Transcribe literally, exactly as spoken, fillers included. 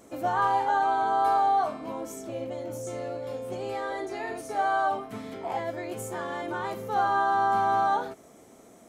If I almost give in to the undertow every time I fall.